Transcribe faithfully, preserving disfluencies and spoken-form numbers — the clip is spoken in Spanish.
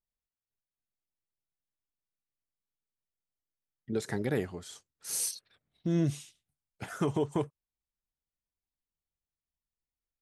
Los cangrejos. Mm.